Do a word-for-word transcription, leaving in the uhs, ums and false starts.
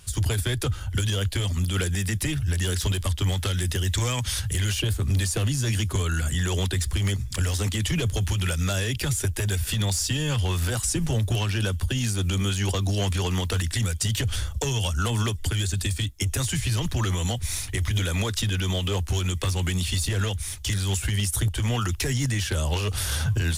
sous-préfète, le directeur de la D D T, la direction départementale des territoires, et le chef des services agricoles. Ils leur ont exprimé leurs inquiétudes à propos de la M A E C, cette aide financière versée pour encourager la prise de mesures agro-environnementales et climatiques. Or, l'enveloppe prévue à cet effet est insuffisante pour le moment et plus de la moitié des demandeurs pourraient ne pas en bénéficier alors qu'ils ont suivi strictement le cahier des charges.